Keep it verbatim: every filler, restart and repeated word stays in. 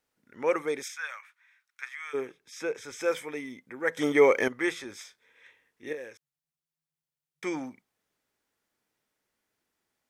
motivated self, because you're su- successfully directing your ambitions, yes, to